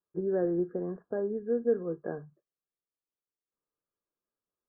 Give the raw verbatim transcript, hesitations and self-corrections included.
Riba de diferents països del voltant.